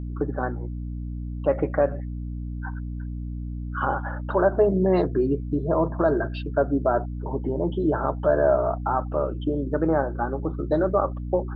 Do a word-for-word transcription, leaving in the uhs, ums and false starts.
कुछ गाने क्या क्या कर। हाँ, थोड़ा सा इनमें बेस भी है और थोड़ा लक्ष्य का भी बात होती है ना कि यहाँ पर अ, आप जिन जब इन गानों को सुनते हैं ना तो आपको